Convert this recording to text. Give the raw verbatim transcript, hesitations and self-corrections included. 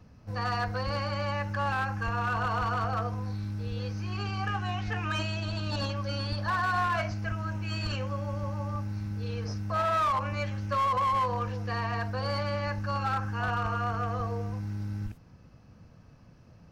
Тебе кохал, и зирвешь милый айстру білу, и вспомнишь, кто ж тебе кохал.